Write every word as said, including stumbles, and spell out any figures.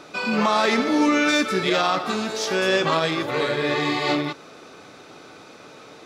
mai mult de atât ce mai vrei.